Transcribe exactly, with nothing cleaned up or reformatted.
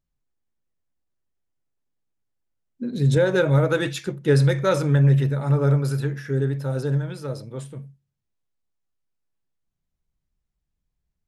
Rica ederim. Arada bir çıkıp gezmek lazım memleketi. Anılarımızı te- şöyle bir tazelememiz lazım dostum.